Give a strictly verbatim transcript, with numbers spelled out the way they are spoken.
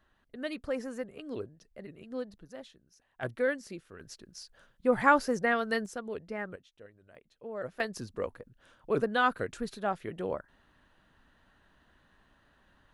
In many places in England and in England's possessions, at Guernsey for instance, your house is now and then somewhat damaged during the night, or a fence is broken, or the knocker twisted off your door.